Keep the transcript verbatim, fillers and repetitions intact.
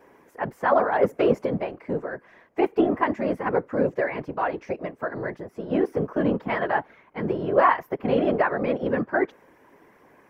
AbCellera is based in Vancouver. fifteen countries have approved their antibody treatment for emergency use, including Canada and the U S. The Canadian government even purchased